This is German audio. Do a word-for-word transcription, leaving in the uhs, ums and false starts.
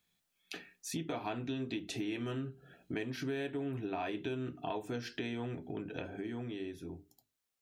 Sie behandeln die Themen Menschwerdung, Leiden, Auferstehung und Erhöhung Jesu.